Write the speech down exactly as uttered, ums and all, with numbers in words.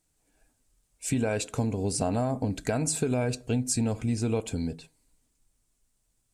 Vielleicht kommt Rosanna und ganz vielleicht bringt sie noch Lieselotte mit.